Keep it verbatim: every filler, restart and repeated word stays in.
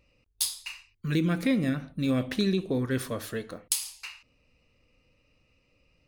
Mlima Kenya ni wa pili kwa urefu Afrika.